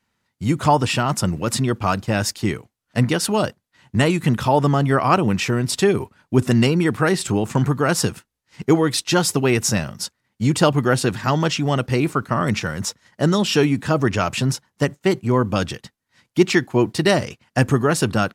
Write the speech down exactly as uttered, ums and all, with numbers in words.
You call the shots on what's in your podcast queue. And guess what? Now you can call them on your auto insurance too with the Name Your Price tool from Progressive. It works just the way it sounds. You tell Progressive how much you want to pay for car insurance, and they'll show you coverage options that fit your budget. Get your quote today at progressive dot